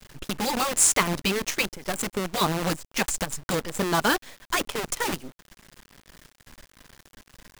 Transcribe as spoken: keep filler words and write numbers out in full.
People won't stand being treated as if one was just as good as another, I can tell you.